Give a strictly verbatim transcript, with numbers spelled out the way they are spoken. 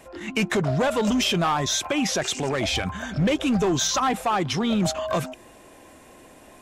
It could revolutionize space exploration, making those sci-fi dreams of